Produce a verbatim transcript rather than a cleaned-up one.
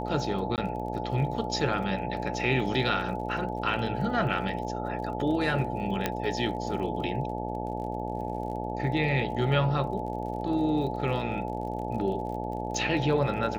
후쿠오카 지역은 그 돈코츠 라멘, 약간 제일 우리가 아, 한, 아는 흔한 라멘 있잖아. 약간 뽀얀 국물에 돼지 육수로 우린 그게 유명하고, 또 그런 뭐 잘 기억은 안 나지